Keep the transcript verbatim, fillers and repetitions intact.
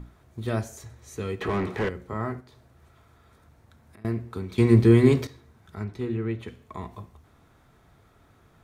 just so it won't tear apart, and continue doing it until you reach uh,